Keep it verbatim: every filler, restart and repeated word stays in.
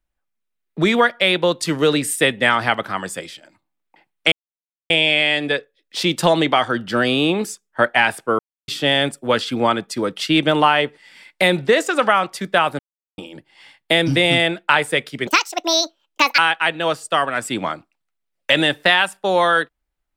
we were able to really sit down, have a conversation. And, and she told me about her dreams, her aspirations, what she wanted to achieve in life. And this is around two thousand fifteen. And then I said, keep in touch with me, because I, I know a star when I see one. And then fast forward